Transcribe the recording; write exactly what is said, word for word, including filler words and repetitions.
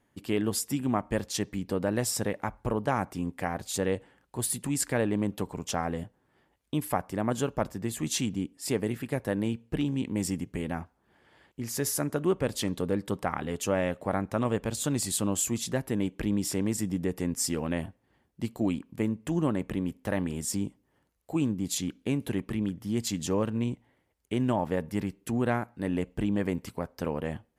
che lo stigma percepito dall'essere approdati in carcere costituisca l'elemento cruciale. Infatti la maggior parte dei suicidi si è verificata nei primi mesi di pena. Il sessantadue per cento del totale, cioè quarantanove persone, si sono suicidate nei primi sei mesi di detenzione, di cui ventuno nei primi tre mesi, quindici entro i primi dieci giorni e nove addirittura nelle prime ventiquattro ore.